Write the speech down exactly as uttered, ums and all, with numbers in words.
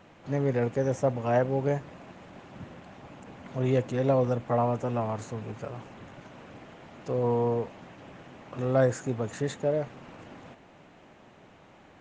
जितने भी लड़के थे सब गायब हो गए और ये अकेला उधर पड़ा हुआ था लावारसों की तरह। तो अल्लाह इसकी बख्शिश करे।